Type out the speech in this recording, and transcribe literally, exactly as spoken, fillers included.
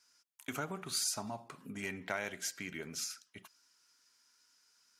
If I were to sum up the entire experience, it